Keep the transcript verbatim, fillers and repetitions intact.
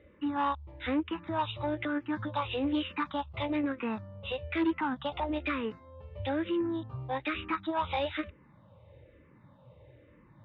には、判決は司法当局が審議した結果なので、しっかりと受け止めたい。同時に、私たちは再発